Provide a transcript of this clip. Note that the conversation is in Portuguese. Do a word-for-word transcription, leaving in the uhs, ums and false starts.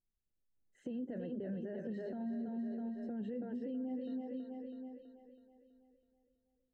Sim, também temos essas, são, são, são jeitozinhas.